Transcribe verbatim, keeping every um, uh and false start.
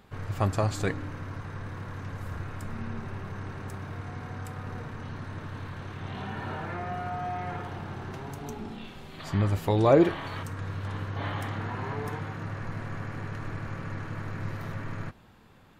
Fantastic. It's another full load.